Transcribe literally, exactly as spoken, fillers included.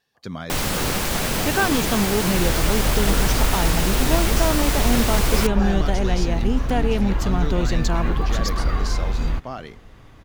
Ja kannustan Woolmediata voittojutusta aina, joka voittaa meitä empaattisia myötäeläjiä riittää riemuitsemaan toisen saavutuksesta.